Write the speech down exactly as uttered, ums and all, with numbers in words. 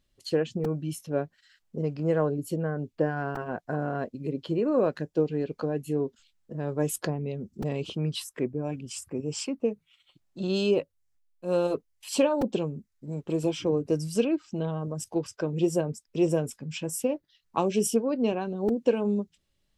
вчерашнее убийство генерал-лейтенанта Игоря Кириллова, который руководил войсками химической и биологической защиты. И вчера утром произошел этот взрыв на московском Рязанском шоссе, а уже сегодня рано утром